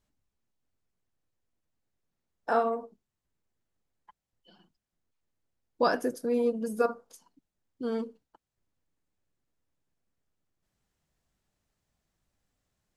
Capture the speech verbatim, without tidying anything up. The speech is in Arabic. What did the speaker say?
اه، وقت طويل بالظبط. مم.